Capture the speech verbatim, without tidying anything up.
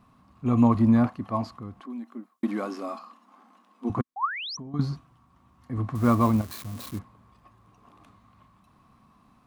L'homme ordinaire qui pense que tout n'est que le fruit du hasard. Vous connaissez une cause et vous pouvez avoir une action dessus.